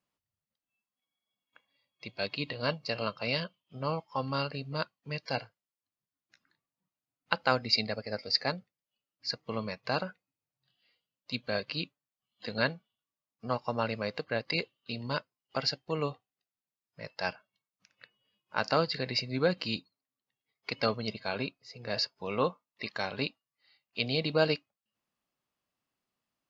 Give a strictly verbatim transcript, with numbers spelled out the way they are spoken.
dibagi dengan jarak langkahnya nol koma lima meter. Atau di sini dapat kita tuliskan sepuluh meter dibagi dengan nol koma lima itu berarti lima per sepuluh meter. Atau jika di sini dibagi, kita ubah jadi kali, sehingga sepuluh dikali, ininya dibalik.